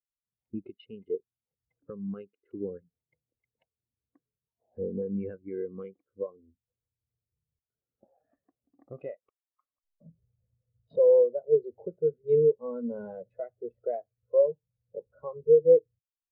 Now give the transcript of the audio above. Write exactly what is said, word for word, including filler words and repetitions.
you could change it from mic to one. And then you have your mic volume. Okay. So that was a quick review on uh, Traktor Scratch Pro, what comes with it.